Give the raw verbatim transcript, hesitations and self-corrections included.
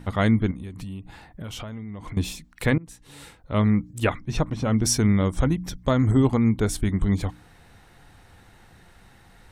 rein, wenn ihr die Erscheinung noch nicht kennt. Ähm, ja, ich habe mich ein bisschen äh, verliebt beim Hören, deswegen bringe ich auch